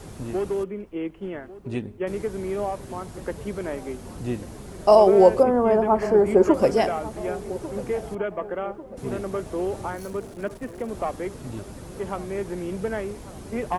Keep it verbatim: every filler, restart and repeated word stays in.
वो दो दिन एक ही हैं जी, यानी कि ज़मीन और आसमान इकट्ठी बनाई गई जी जी।呃，我个人认为的话是随处可见。क्योंकि सूरह बकरा सूरह नंबर दो आयत नंबर उनतीस के मुताबिक कि हमने ज़मीन बनाई फिर